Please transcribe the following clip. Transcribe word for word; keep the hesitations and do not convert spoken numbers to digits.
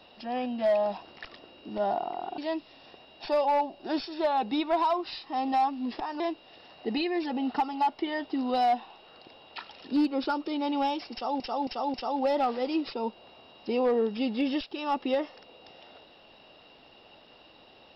during the the season. So uh, this is a beaver house, and um, the beavers have been coming up here to uh, eat or something. Anyways, it's all, it's all, it's all, it's all wet already. So they were, they just came up here.